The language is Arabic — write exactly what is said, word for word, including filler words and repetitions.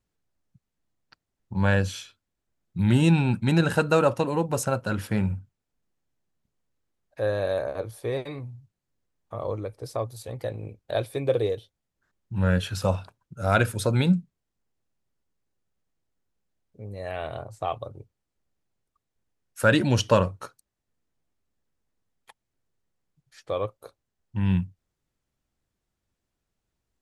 ماشي. مين مين اللي خد دوري ابطال اوروبا سنة ألفين؟ آه ألفين. هقول لك تسعة وتسعين، كان ألفين ده الريال. ماشي صح. عارف قصاد مين؟ يا صعبة دي. فريق مشترك. اشترك. امم